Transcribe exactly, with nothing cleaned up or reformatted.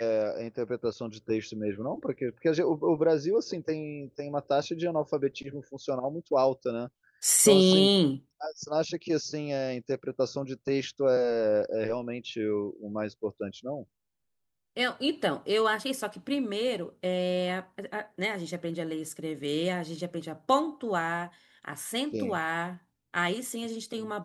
a interpretação de texto mesmo, não? Porque, porque o, o Brasil, assim, tem, tem uma taxa de analfabetismo funcional muito alta, né? Sim. Então, assim, você não acha que, assim, a interpretação de texto é, é realmente o, o mais importante, não? Eu- então, eu achei só que primeiro, é, a, a- né, a gente aprende a ler e escrever, a gente aprende a pontuar, Sim, acentuar, aí sim a gente tem sim. uma